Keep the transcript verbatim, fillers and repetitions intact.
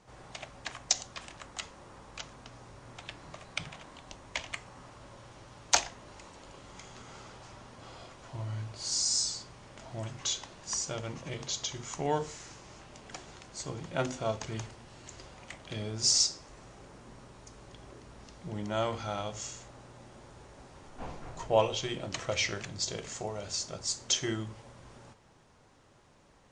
zero point seven eight two four. So the enthalpy is, we now have quality and pressure in state four S. That's two